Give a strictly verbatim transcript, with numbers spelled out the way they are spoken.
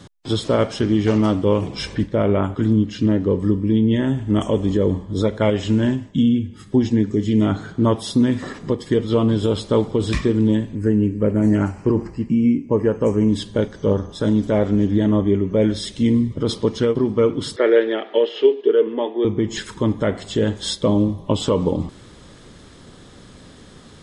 Została przewieziona do szpitala klinicznego w Lublinie na oddział zakaźny i w późnych godzinach nocnych potwierdzony został pozytywny wynik badania próbki i powiatowy inspektor sanitarny w Janowie Lubelskim rozpoczął próbę ustalenia osób, które mogły być w kontakcie z tą osobą.